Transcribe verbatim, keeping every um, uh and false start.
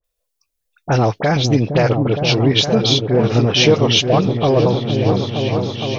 En el cas d'interns solistes, l'ordenació respon a la del compositor.